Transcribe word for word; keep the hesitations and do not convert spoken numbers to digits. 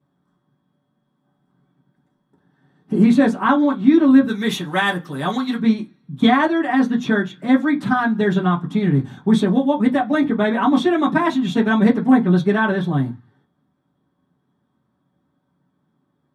He says, I want you to live the mission radically. I want you to be gathered as the church every time there's an opportunity. We say, well, well hit that blinker, baby. I'm going to sit in my passenger seat, but I'm going to hit the blinker. Let's get out of this lane.